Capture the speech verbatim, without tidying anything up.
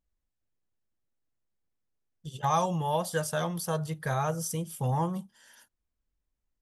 Já almoço, já saio almoçado de casa, sem fome.